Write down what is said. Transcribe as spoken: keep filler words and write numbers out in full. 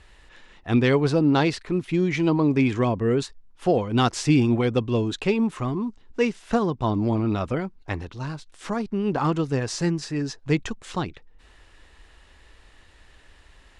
And there was a nice confusion among these robbers, for, not seeing where the blows came from, they fell upon one another, and at last, frightened out of their senses, they took flight.